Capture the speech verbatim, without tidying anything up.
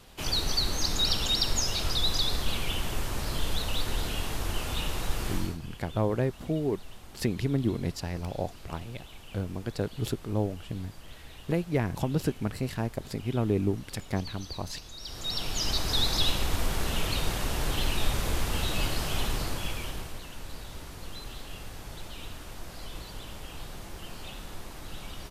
เหมือนกับเราได้พูดสิ่งที่มันอยู่ในใจเราออกไปอ่ะเออมันก็จะรู้สึกโล่งใช่ไหมและอีกอย่างความรู้สึกมันคล้ายๆกับสิ่งที่เราเรียนรู้จากการทำพอสิ